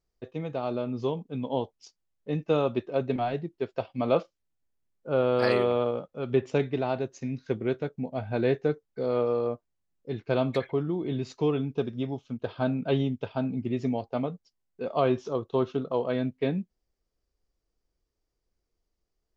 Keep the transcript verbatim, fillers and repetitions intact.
بيعتمد على نظام النقاط. انت بتقدم عادي، بتفتح ملف، ايوه. آه، بتسجل عدد سنين خبرتك، مؤهلاتك، آه، الكلام ده كله، السكور اللي انت بتجيبه في امتحان، اي امتحان انجليزي معتمد، ايلتس او تويفل او ايا كان.